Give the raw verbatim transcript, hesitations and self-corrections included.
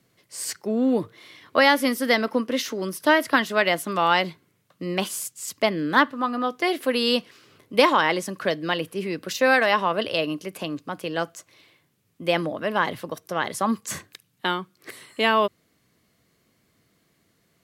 sko. Og jeg synes det med kompresjonstights kanskje var det som var mest spennende på mange måter, fordi det har jeg liksom klødd meg litt i huet på selv, og jeg har vel egentlig tenkt meg til at det må vel være for godt til å være sant. Ja, jeg har